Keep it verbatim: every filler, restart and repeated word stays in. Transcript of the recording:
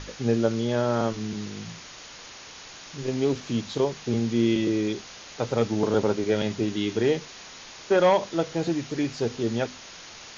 nella mia, mh, nel mio ufficio, quindi a tradurre praticamente i libri, però la casa editrice che mi ha